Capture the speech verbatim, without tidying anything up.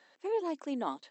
Very likely not.